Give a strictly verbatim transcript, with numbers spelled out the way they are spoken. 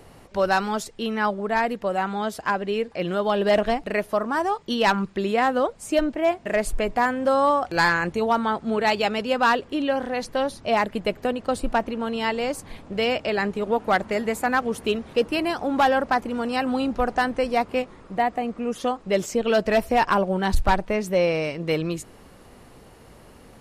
podamos inaugurar y podamos abrir el nuevo albergue reformado y ampliado, siempre respetando la antigua muralla medieval y los restos eh, arquitectónicos y patrimoniales del antiguo cuartel de San Agustín, que tiene un valor patrimonial muy importante, ya que data incluso del siglo trece algunas partes de, del mismo.